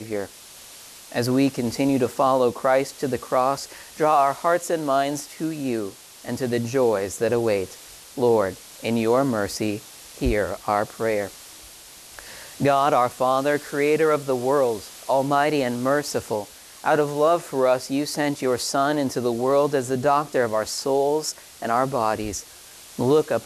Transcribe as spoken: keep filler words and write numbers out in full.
Savior. As we continue to follow Christ to the cross, draw our hearts and minds to you and to the joys that await. Lord, in your mercy, hear our prayer. God, our Father, creator of the world, almighty and merciful, out of love for us, you sent your Son into the world as the doctor of our souls and our bodies. Look upon